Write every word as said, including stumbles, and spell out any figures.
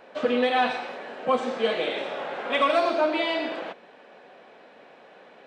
Primeras posiciones. Recordamos también